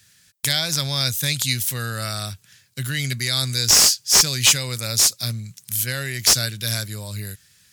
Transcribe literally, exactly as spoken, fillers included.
Guys, I want to thank you for uh, agreeing to be on this silly show with us. I'm very excited to have you all here.